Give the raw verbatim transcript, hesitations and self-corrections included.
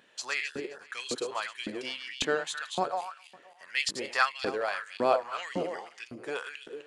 Lately, the ghost of my good deed returns to haunt me, and makes me doubt whether I have wrought more evil than good.